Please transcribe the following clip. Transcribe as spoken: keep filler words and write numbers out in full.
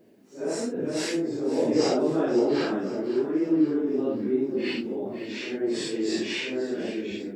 That's the best things in the world. Yeah, I love my alone time. I really, really love meeting with people and sharing space and sharing ideas.